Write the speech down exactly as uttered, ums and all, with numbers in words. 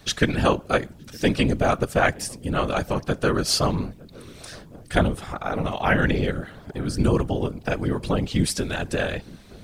just couldn't help like thinking about the fact, you know, that I thought that there was some kind of, I don't know, irony, or it was notable that we were playing Houston that day.